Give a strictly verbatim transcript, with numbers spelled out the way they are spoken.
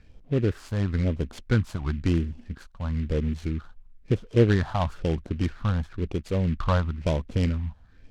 "What a saving of expense it would be," exclaimed Ben Zoof, "if every household could be furnished with its own private volcano!"